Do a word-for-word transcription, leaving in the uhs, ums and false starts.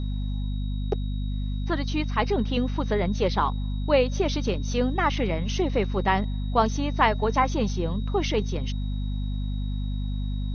自治区财政厅负责人介绍，为切实减轻纳税人税费负担，广西在国家现行退税减